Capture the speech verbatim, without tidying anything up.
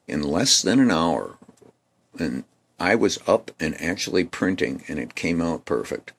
in less than an hour. And I was up and actually printing, and it came out perfect.